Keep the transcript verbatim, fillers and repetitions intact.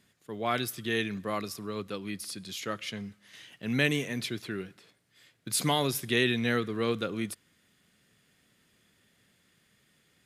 For wide is the gate and broad is the road that leads to destruction, and many enter through it. But small is the gate and narrow the road that leads